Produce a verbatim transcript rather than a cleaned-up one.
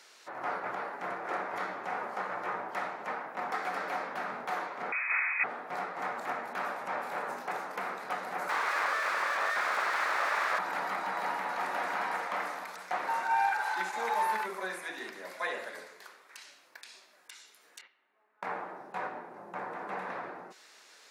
И форма звука произведения. Поехали.